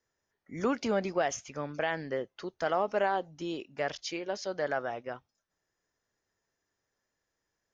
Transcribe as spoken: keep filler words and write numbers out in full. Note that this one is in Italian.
L'ultimo di questi comprende tutta l'opera di Garcilaso de la Vega.